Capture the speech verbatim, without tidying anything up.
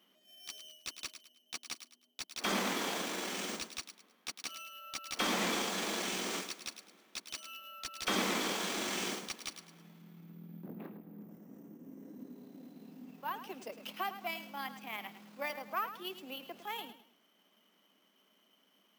Welcome to Cut Bank, Montana, where the Rockies meet the plains.